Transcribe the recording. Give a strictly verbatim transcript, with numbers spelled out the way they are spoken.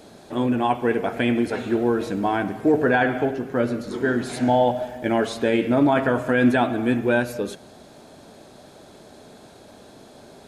owned and operated by families like yours and mine. The corporate agriculture presence is very small in our state, and unlike our friends out in the Midwest, those